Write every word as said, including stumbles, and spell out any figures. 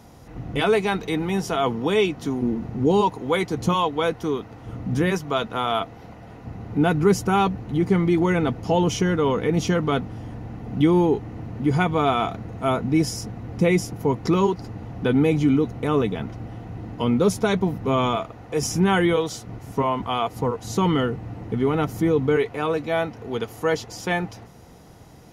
Elegant, it means a way to walk, way to talk, way to dress, but uh, not dressed up. You can be wearing a polo shirt or any shirt, but you you have a, a this taste for clothes that makes you look elegant. On those type of uh, scenarios from uh, for summer, if you want to feel very elegant with a fresh scent,